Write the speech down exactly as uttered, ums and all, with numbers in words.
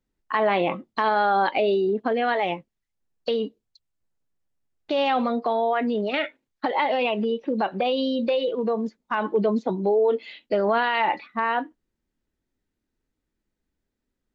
อะไรอ่ะเออไอเขาเรียกว่าอะไรอ่ะไอแก้วมังกรอย่างเงี้ยเขาเออเอออย่างดีคือแบบได้ได้อุดมความอุดมสมบูรณ์หรือว่าทับ